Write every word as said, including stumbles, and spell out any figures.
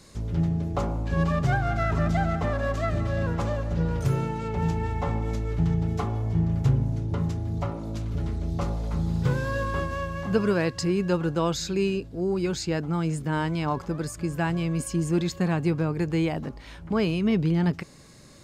Dobroveče i dobrodošli u još jedno izdanje, oktobarsko izdanje emisije Izvorište Radio Beograda jedan. Moje ime je Biljana K...